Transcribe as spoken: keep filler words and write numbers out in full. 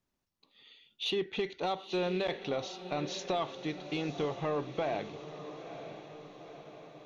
She picked up the necklace and stuffed it into her bag.